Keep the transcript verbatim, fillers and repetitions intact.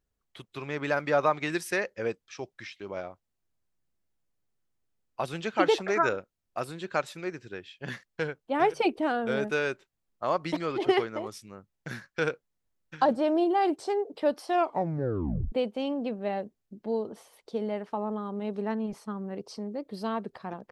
tutturmayı bilen bir adam gelirse evet çok güçlü bayağı. Az önce Bir de ka- karşımdaydı. Az önce karşımdaydı Thresh. gerçekten Evet mi? evet. Ama bilmiyordu çok oynamasını. Acemiler için kötü ama dediğin gibi bu skill'leri falan almayı bilen insanlar için de güzel bir karakter.